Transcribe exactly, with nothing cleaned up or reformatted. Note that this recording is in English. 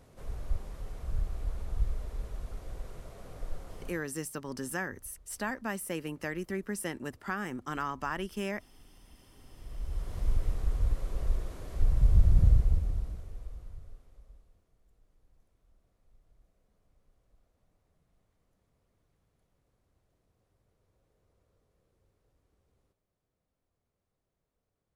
Irresistible desserts. Start by saving thirty-three percent with Prime on all body care.